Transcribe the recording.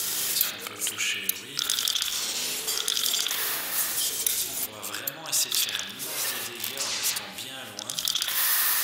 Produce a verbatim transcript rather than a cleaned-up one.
C'est un peu touché, oui. On va vraiment essayer de faire un immense des dégâts en restant bien loin.